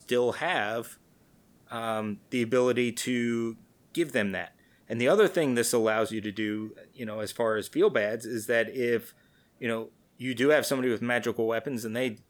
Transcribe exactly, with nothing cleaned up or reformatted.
still have um, the ability to give them that. And the other thing this allows you to do, you know, as far as feel bads, is that if, you know, you do have somebody with magical weapons and they